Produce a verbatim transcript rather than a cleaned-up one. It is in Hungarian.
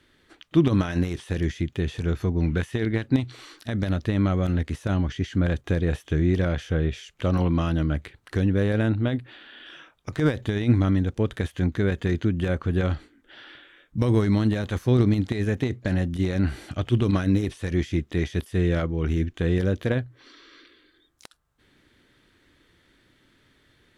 Tudomány népszerűsítésről fogunk beszélgetni. Ebben a témában neki számos ismeretterjesztő írása és tanulmánya meg könyve jelent meg. A követőink, mármint a podcastünk követői tudják, hogy a Bagoly Mondját a Fórum Intézet éppen egy ilyen a tudomány népszerűsítése céljából hívta életre.